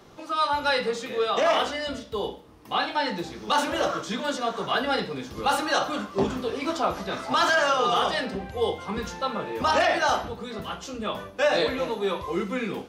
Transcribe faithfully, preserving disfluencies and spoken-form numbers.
풍성한 한가위 되시고요. 네. 맛있는 음식도 많이 많이 드시고. 맞습니다. 또 즐거운 시간 또 많이 많이 보내시고요. 맞습니다. 그 요즘 또 일교차가 크지 않습니까? 맞아요. 또 낮엔 덥고 밤엔 춥단 말이에요. 맞습니다. 또 거기서 맞춤형, 네. 올려놓고요, 얼블로